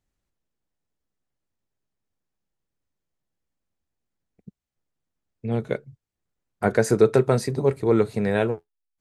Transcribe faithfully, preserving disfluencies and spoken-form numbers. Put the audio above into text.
No, acá, acá se tosta el pancito porque por lo general